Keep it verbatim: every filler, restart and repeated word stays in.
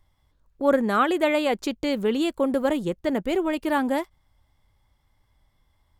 ஒரு நாளிதழை அச்சிட்டு வெளியே கொண்டு வர எத்தன பேர் உழைக்கறாங்க.